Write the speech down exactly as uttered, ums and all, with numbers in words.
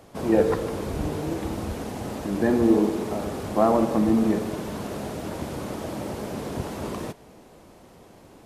Yes. And then we will uh, buy one from India.